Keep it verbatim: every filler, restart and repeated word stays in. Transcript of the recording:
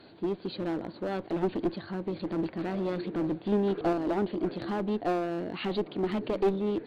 السياسي، شراء الأصوات، العنف الانتخابي، خطاب الكراهية، الخطاب الديني، العنف الانتخابي، حاجات كما هكا اللي